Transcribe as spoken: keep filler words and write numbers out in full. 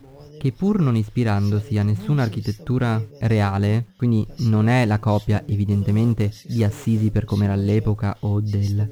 che pur non ispirandosi a nessuna architettura reale, quindi non è la copia evidentemente di Assisi per come era all'epoca o del